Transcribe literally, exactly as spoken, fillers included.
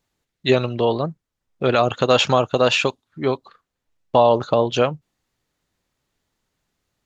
yanımda olan. Öyle arkadaş mı arkadaş çok yok. Bağlı kalacağım.